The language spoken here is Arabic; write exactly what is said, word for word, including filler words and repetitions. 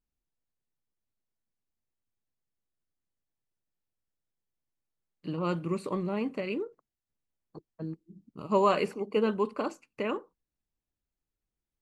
اللي هو دروس اونلاين تقريبا. هو اسمه كده البودكاست بتاعه؟